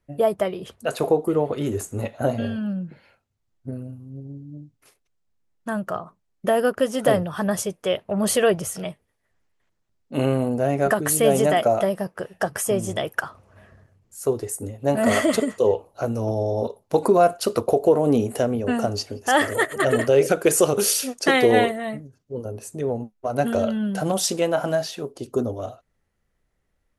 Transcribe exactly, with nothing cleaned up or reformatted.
焼いたり。あ、チョコクロいいですね。はいはい。うん。うーん。なんか、大学時はい。代の話って面白いですね。うん、大学学時代生時代、大なんか、学、学生時うん、代か。そうですね。なんか、ちょっと、あのー僕はちょっと心に痛みをうん。感じるんですけど、あの、大学、そう、ちょっはいはいと、はい。そうなんです。でも、まあなんうか、ん。楽しげな話を聞くのは